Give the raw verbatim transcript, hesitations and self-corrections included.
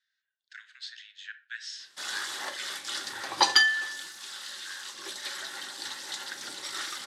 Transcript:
Troufnu si říct, že bez...